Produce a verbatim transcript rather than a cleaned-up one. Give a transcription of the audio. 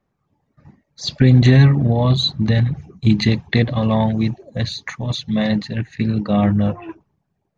Springer was then ejected along with Astros manager Phil Garner.